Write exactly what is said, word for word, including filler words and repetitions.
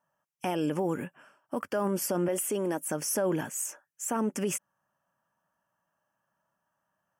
älvor och de som välsignats av Solas, samt vissa